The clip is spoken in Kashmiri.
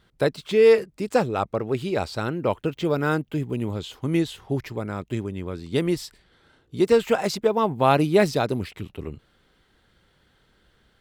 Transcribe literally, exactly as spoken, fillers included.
تتہِ چھِ تیٖژاہ لاپروٲہی آسان ڈاکٹر چھِ ونان تُہۍ ؤنِو حظ ہُمِس ہُہ چھُ ونان تُہۍ ؤنِو حظ ییٚمِس ییٚتہِ حظ چھُ اسہِ پٮ۪وان واریاہ زیادٕ مُشکِل تُلُن